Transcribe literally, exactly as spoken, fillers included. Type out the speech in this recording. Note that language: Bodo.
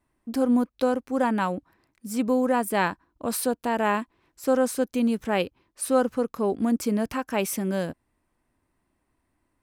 धर्मोत्तर पुराणआव, जिबौ राजा अश्वतारा सरस्वतीनिफ्राय स्वरफोरखौ मोनथिनो थाखाय सोङो।